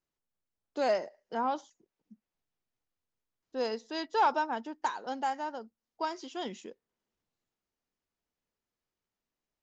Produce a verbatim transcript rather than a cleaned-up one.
对，然后对，所以最好办法就是打乱大家的关系顺序。